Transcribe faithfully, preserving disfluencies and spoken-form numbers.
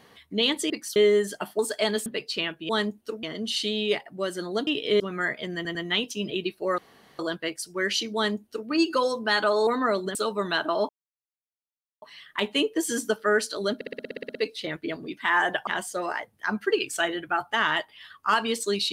Nancy is a falls and Olympic champion. Won three. She was an Olympic swimmer in the, in the nineteen eighty-four Olympics, where she won three gold medals, former Olympic silver medal. I think this is the first Olympic champion we've had, so I, I'm pretty excited about that. Obviously, she